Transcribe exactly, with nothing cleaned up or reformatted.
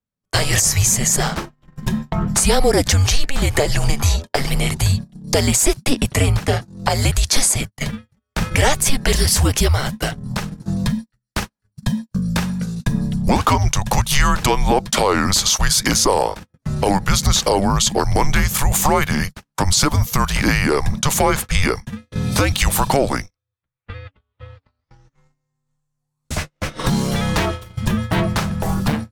Air Swiss S A. Siamo raggiungibili dal lunedì al venerdì dalle sette e trenta alle diciassette. Grazie per la sua chiamata. Welcome to Goodyear Dunlop Tires Swiss S A. Our business hours are Monday through Friday from seven thirty a m to five p m Thank you for calling.